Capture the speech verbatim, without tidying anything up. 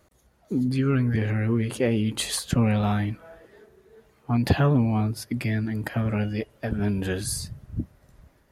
During the Heroic Age storyline, Montallo once again encountered the Avengers.